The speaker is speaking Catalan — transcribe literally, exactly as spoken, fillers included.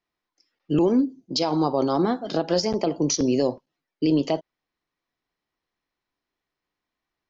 L'un, Jaume Bonhome, representa el consumidor, limitat